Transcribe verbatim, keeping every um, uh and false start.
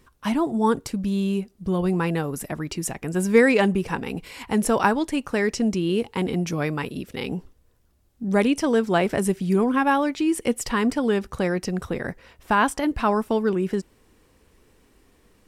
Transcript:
I don't want to be blowing my nose every two seconds. It's very unbecoming. And so I will take Claritin D and enjoy my evening. Ready to live life as if you don't have allergies? It's time to live Claritin Clear. Fast and powerful relief is